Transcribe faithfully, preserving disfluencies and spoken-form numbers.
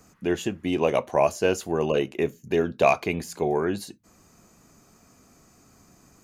there should be like a process where like if they're docking scores,